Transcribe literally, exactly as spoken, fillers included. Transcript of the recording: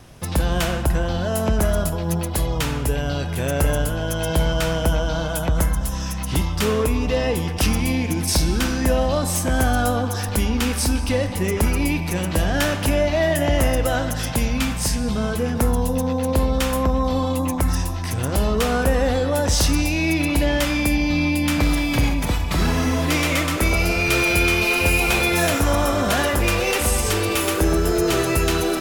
宝物だから一人で生きる強さを身につけていかなければいつまでも変われはしない